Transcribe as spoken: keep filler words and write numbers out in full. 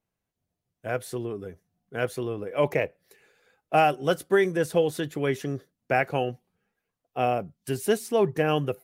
Absolutely. Absolutely. Okay. Uh, let's bring this whole situation back home. Uh, does this slow down the